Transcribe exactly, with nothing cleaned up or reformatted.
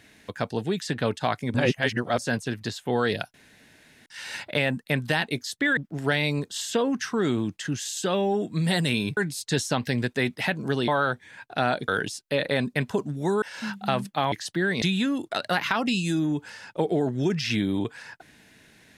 a couple of weeks ago talking about gender-sensitive dysphoria. And and that experience rang so true to so many words to something that they hadn't really are uh, and and put words mm-hmm. of our experience. Do you? Uh, how do you, or, or would you?